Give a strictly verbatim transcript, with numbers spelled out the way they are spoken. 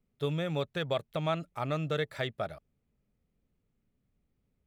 ତୁମେ ମୋତେ ବର୍ତ୍ତମାନ୍ ଆନନ୍ଦରେ ଖାଇପାର ।